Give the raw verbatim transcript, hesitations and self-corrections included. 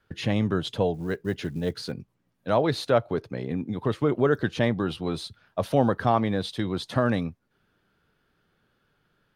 Chambers told R- Richard Nixon. It always stuck with me. And of course, Whit- Whittaker Chambers was a former communist who was turning